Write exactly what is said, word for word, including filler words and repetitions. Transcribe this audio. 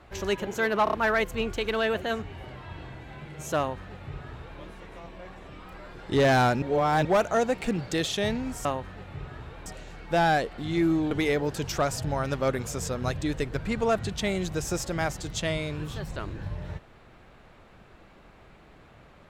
actually concerned about my rights being taken away with him. So. Yeah. What are the conditions oh. that you will be able to trust more in the voting system? Like, do you think the people have to change, the system has to change? The system.